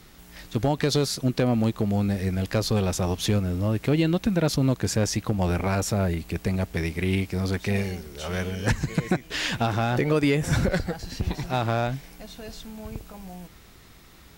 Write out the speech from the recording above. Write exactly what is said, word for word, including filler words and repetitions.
Supongo que eso es un tema muy común en el caso de las adopciones, ¿no? De que, oye, ¿no tendrás uno que sea así como de raza y que tenga pedigrí, que no sé qué? Sí, a sí, ver. Sí, sí. Ajá. Tengo diez. Ajá. Eso es muy común.